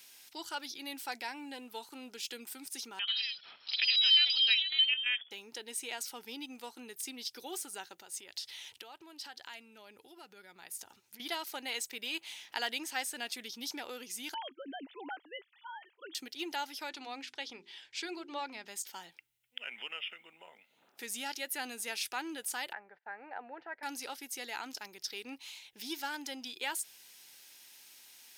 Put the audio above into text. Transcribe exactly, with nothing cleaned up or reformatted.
Spruch habe ich in den vergangenen Wochen bestimmt fünfzig Mal denkt, dann ist hier erst vor wenigen Wochen eine ziemlich große Sache passiert. Dortmund hat einen neuen Oberbürgermeister. Wieder von der S P D, allerdings heißt er natürlich nicht mehr Ulrich Sierer. Mit ihm darf ich heute Morgen sprechen. Schönen guten Morgen, Herr Westphal. Einen wunderschönen guten Morgen. Für Sie hat jetzt ja eine sehr spannende Zeit angefangen. Am Montag haben Sie offiziell Ihr Amt angetreten. Wie waren denn die ersten